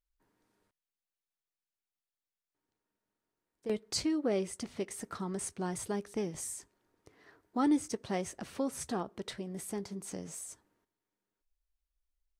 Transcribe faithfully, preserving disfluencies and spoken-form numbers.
There are two ways to fix a comma splice like this. One is to place a full stop between the sentences.